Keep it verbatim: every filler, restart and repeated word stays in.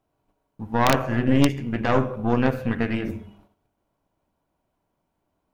was released without bonus material.